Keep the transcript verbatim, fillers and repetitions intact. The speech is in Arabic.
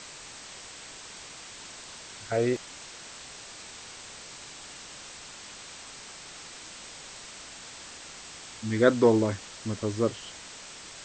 حقيقي. بجد والله ما تهزرش.